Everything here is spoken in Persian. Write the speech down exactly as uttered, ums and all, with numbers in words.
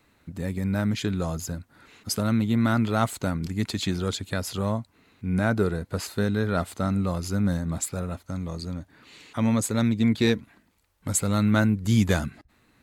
دیگه نمیشه لازم. مثلا میگی من رفتم، دیگه چه چیز را چه کس را نداره، پس فعل رفتن لازمه، مصدر رفتن لازمه. اما مثلا میگیم که مثلا من دیدم،